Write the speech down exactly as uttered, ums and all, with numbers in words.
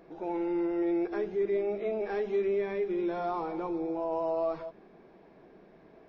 من أجر إن أجري إلا على الله